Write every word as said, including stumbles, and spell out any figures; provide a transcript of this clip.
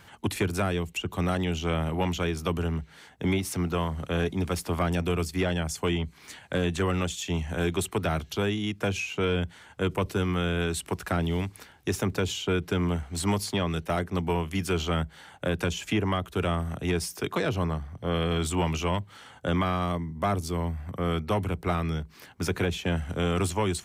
utwierdzają w przekonaniu, że Łomża jest dobrym miejscem do inwestowania, do rozwijania swojej działalności gospodarczej i też po tym spotkaniu jestem też tym wzmocniony, tak, no bo widzę, że też firma, która jest kojarzona z Łomżą, ma bardzo dobre plany w zakresie rozwoju